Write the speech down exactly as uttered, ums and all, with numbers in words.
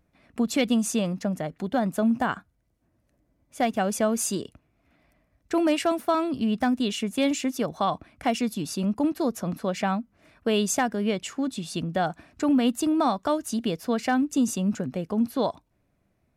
不确定性正在不断增大。下一条消息，中美双方于当地时间十九号开始举行工作层磋商，为下个月初举行的中美经贸高级别磋商进行准备工作。